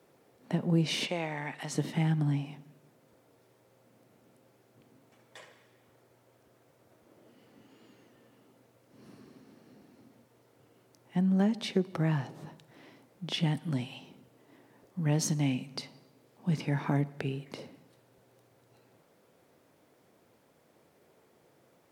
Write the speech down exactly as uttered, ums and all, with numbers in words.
that we share as a family. And let your breath gently resonate with your heartbeat.